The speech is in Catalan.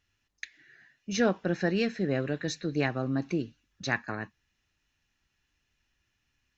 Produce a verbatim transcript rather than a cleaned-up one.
Jo preferia fer veure que estudiava al matí, ja que la